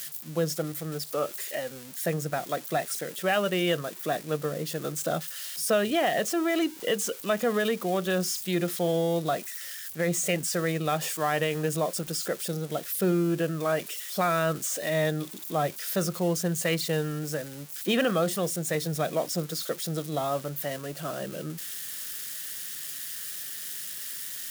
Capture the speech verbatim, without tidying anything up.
wisdom from this book and things about like Black spirituality and like Black liberation and stuff. So yeah, it's a really, it's like a really gorgeous, beautiful, like very sensory, lush writing. There's lots of descriptions of like food and like plants and like physical sensations and even emotional sensations, like lots of descriptions of love and family time. And